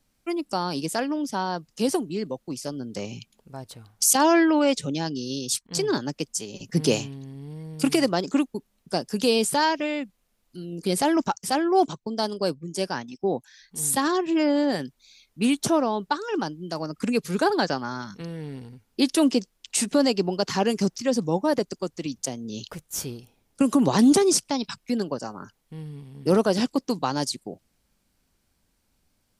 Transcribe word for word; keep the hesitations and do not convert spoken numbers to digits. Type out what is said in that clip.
그러니까 이게 쌀농사 계속 밀 먹고 있었는데 맞아. 쌀로의 전향이 쉽지는 음, 않았겠지. 그게 그렇게 돼 음, 많이 그리고 그러니까 그게 쌀을 음 그냥 쌀로 바, 쌀로 바꾼다는 거에 문제가 아니고 음, 쌀은 밀처럼 빵을 만든다거나 그런 게 불가능하잖아. 음, 일종 이렇게 주변에 게 뭔가 다른 곁들여서 먹어야 됐던 것들이 있잖니. 그치. 그럼 그럼 완전히 식단이 바뀌는 거잖아. 음, 여러 가지 할 것도 많아지고.